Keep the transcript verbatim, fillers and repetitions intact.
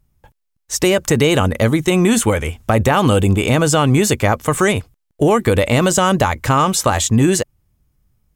Stay up to date on everything newsworthy by downloading the Amazon Music app for free or go to amazon dot com slash news.